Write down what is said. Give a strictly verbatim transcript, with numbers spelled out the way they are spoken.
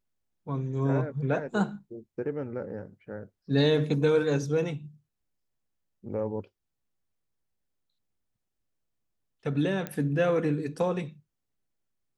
مش والله عارف لا. عادي، بس تقريبا لا يعني مش عارف. لعب في الدوري الاسباني. لا برضه. طب لعب في الدوري الايطالي.